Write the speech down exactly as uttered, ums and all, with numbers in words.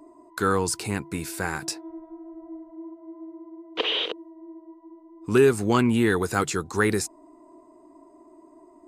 Girls can't be fat. Live one year without your greatest